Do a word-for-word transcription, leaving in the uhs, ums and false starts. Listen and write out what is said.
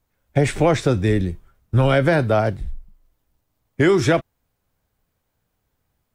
Resposta dele: não é verdade. Eu já